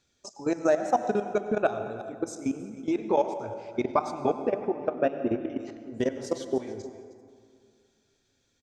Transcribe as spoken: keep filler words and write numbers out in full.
coisas a essa altura do campeonato. Eu fico assim, e ele gosta. Ele passa um bom tempo também dele vendo essas coisas.